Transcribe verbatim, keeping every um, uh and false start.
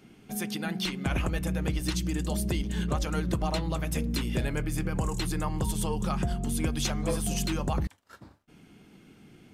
Sekinen ki merhamet edemeyiz, hiçbiri dost değil. Racan öldü baronla ve tekti. Deneme bizi be mono kuzinamlısı soğuka. Pusuya düşen bizi suçluyor bak.